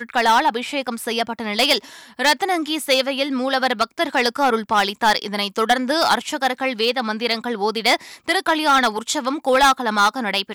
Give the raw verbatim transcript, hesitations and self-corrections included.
பொருட்களால் அபிஷேகம் செய்யப்பட்ட நிலையில் ரத்னங்கி சேவையில் மூலவர் பக்தர்களுக்கு அருள் பாலித்தார். இதனைத் தொடர்ந்து அர்ச்சகர்கள் வேத மந்திரங்கள் ஓதிட திருக்கல்யாண உற்சவம் கோலாகலமாக நடைபெற்றது.